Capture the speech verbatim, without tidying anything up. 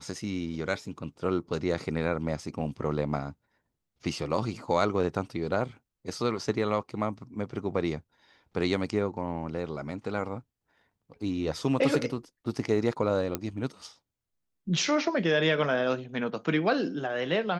No sé si llorar sin control podría generarme así como un problema fisiológico o algo de tanto llorar. Eso sería lo que más me preocuparía. Pero yo me quedo con leer la mente, la verdad. Y asumo Es, entonces que tú, tú te quedarías con la de los diez minutos. Yo, yo me quedaría con la de los diez minutos, pero igual la de leer la